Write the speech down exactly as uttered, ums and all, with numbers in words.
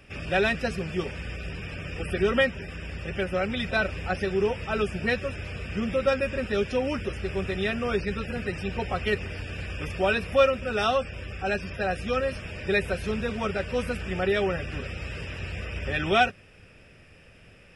La lancha se hundió. Posteriormente, el personal militar aseguró a los sujetos de un total de treinta y ocho bultos que contenían novecientos treinta y cinco paquetes, los cuales fueron trasladados a las instalaciones de la estación de guardacostas primaria de Buenaventura. En el lugar